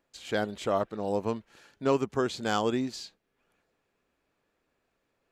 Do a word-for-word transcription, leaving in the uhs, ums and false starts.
Shannon Sharpe and all of them, know the personalities.